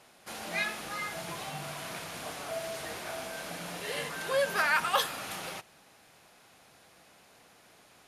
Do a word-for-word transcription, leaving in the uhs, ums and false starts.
Muy vào.